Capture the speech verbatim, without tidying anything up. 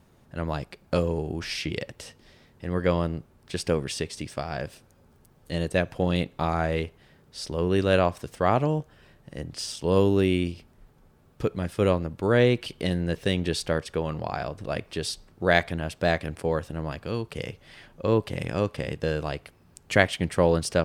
And I'm like, oh, shit. And we're going just over sixty-five. And at that point, I slowly let off the throttle and slowly put my foot on the brake, and the thing just starts going wild, like just racking us back and forth. And I'm like, okay, okay, okay. The like traction control and stuff